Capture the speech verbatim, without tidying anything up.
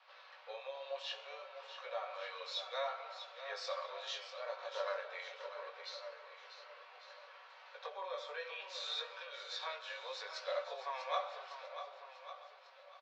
重々しく普段の様子がイエス様ご自身から語られているところです。ところがそれに続くさんじゅうご節から後半は